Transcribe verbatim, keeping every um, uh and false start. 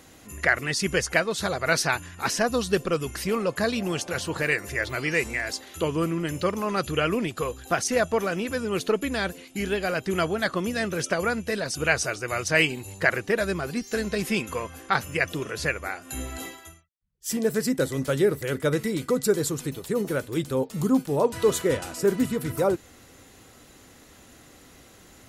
Carnes y pescados a la brasa, asados de producción local y nuestras sugerencias navideñas. Todo en un entorno natural único. Pasea por la nieve de nuestro Pinar y regálate una buena comida en Restaurante Las Brasas de Balsaín, carretera de Madrid treinta y cinco. Haz ya tu reserva. Si necesitas un taller cerca de ti y coche de sustitución gratuito, Grupo Autos Gea, servicio oficial.